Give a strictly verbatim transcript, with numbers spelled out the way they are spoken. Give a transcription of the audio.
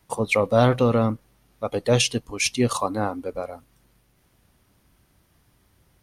خود را بردارم و به دشت پشتی خانهام ببرم.